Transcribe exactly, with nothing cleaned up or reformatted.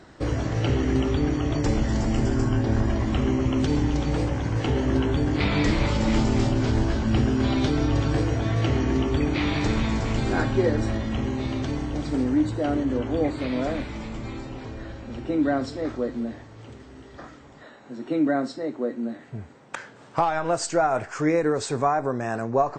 Is that's when you reach down into a hole somewhere. There's a king brown snake waiting there. There's a king brown snake waiting there. Hi, I'm Les Stroud, creator of Survivor Man, and welcome